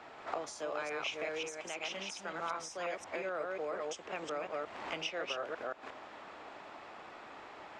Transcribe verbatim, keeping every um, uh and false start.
Also Irish various connections from Rosslare Europort to Pembroke and Cherbourg.